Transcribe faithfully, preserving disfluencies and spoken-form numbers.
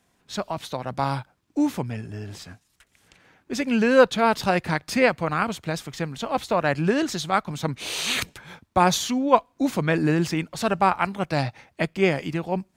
så opstår der bare uformel ledelse. Hvis ikke en leder tør at træde karakter på en arbejdsplads for eksempel, så opstår der et ledelsesvakuum, som bare suger uformel ledelse ind, og så er der bare andre, der agerer i det rum,